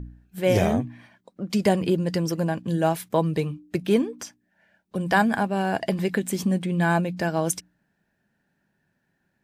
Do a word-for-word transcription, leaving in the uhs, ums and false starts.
wählen, ja. die dann eben mit dem sogenannten Love-Bombing beginnt und dann aber entwickelt sich eine Dynamik daraus.